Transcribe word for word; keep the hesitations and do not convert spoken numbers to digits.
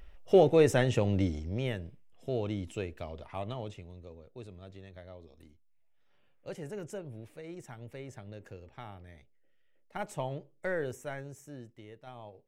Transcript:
货柜三雄里面获利最高的。好，那我请问各位，为什么他今天开高走低？而且这个振幅非常非常的可怕呢，它从二三四跌到